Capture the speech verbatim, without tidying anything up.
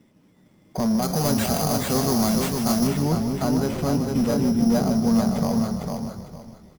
Quan va començar el seu romanç amb Eastwood, Anderson ja li havia abonat Roma.